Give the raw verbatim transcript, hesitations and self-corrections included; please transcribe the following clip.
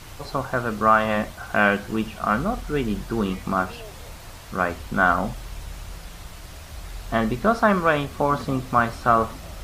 Also have a Briar Heart, which are not really doing much right now. And because I'm reinforcing myself